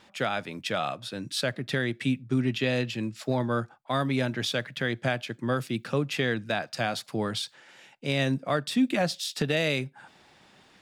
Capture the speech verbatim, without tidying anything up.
driving jobs. And Secretary Pete Buttigieg and former Army Undersecretary Patrick Murphy co-chaired that task force. And our two guests today